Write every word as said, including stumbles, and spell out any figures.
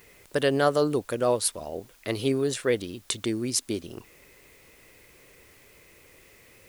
but another look at Oswald, and he was ready to do his bidding.